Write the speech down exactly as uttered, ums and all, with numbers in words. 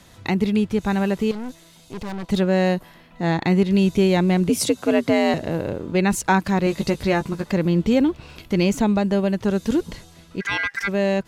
ඇඳිරි නීතිය පනවලා තියෙනවා. ඊට අමතරව ඇඳිරි නීතිය යම් යම් දිස්ත්‍රික් වලට වෙනස් ආකාරයකට ක්‍රියාත්මක කරමින් තියෙනවා. ඉතින් ඒ සම්බන්ධව වන තොරතුරුත් ඊට අමතරව